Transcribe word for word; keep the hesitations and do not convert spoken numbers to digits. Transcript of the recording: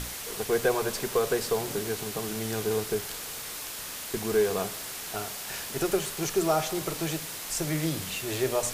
takový tematicky pojatý song, takže jsem tam zmínil tyhle ty figury a tak. Je to troš, trošku zvláštní, protože se vyvíjíš, že vlastně